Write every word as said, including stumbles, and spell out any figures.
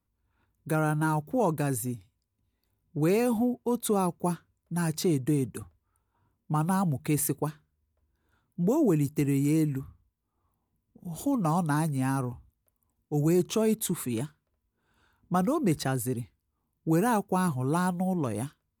gara n'Akwa Ọgazi wee hụ otu akwa na-acha edo edo ma na-amụkesịkwa. Mgbe o welitere ya elu hụ na ọ na-anyị arụ, o wee chọọ ịtụfu ya, mana o mechaziri were akwa ahụ laa n'ụlọ ya